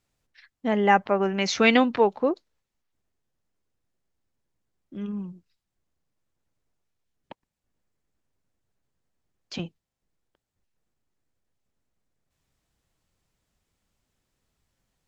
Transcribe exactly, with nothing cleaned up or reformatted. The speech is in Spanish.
Galápagos me suena un poco. Mm, sí.